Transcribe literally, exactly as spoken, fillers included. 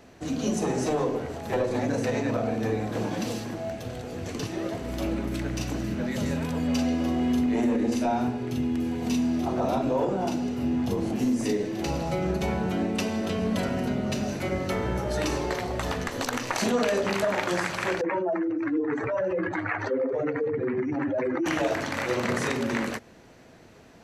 Y quince deseo que la señorita Serena va a aprender en este momento. Ella está apagando ahora los quince. Si no le explicamos, pues, que te pongan un señor de su padre, pero cuando te pedimos la alegría de lo presente.